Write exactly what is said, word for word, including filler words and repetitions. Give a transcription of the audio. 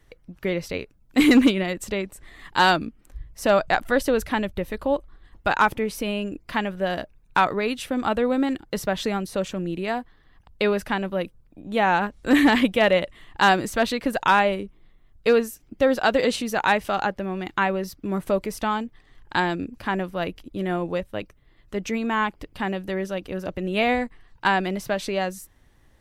greatest state in the United States. Um, so at first it was kind of difficult, but after seeing kind of the outrage from other women, especially on social media, it was kind of like, yeah, I get it. Um, especially because I, it was, there was other issues that I felt at the moment I was more focused on, um, kind of like, you know, with like the DREAM Act, kind of there was like, it was up in the air. Um, and especially as